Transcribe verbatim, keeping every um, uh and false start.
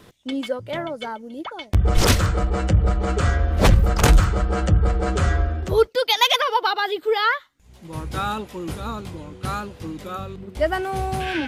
নিজকে ৰজা বুলি কয় ভূতটো কেনেকে থব বাবাজি খুৰা বৰকাল খুৰকাল বৰকাল খুৰকাল বুতে জানো